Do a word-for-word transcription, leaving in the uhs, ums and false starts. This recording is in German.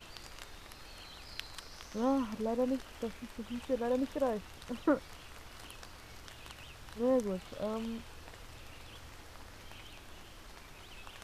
Ja, hat leider nicht, das ist das Lied leider nicht gereicht. Sehr gut, ähm...